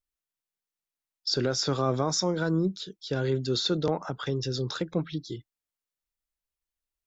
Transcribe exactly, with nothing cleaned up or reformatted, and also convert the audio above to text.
Cela sera Vincent Gragnic qui arrive de Sedan après une saison très compliquée.